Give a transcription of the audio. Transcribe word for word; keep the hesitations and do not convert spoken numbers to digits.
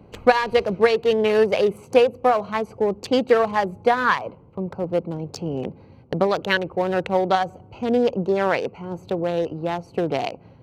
Tragic breaking news, a Statesboro High School teacher has died from COVID nineteen. The Bullitt County coroner told us Penny Gary passed away yesterday.